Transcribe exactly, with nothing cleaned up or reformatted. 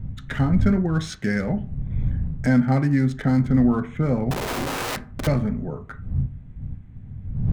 content-aware scale and how to use content-aware fill doesn't work.